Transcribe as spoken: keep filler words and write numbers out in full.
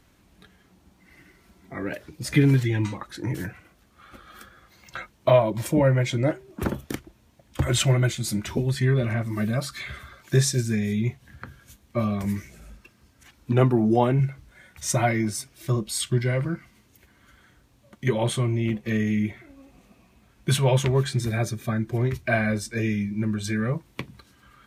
All right, let's get into the unboxing here. Uh, before I mention that, I just want to mention some tools here that I have on my desk. This is a um, number one size Phillips screwdriver. You also need a, this will also work since it has a fine point, as a number zero.